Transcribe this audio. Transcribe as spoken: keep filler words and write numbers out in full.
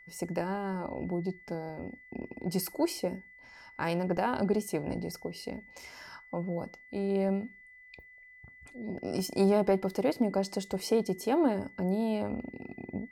Всегда будет дискуссия, а иногда агрессивная дискуссия. Вот. И, и я опять повторюсь, мне кажется, что все эти темы, они